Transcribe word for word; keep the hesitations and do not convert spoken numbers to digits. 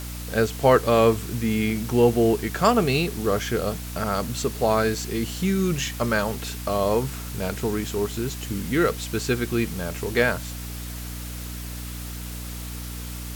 As part of the global economy, Russia uh, supplies a huge amount of natural resources to Europe, specifically natural gas.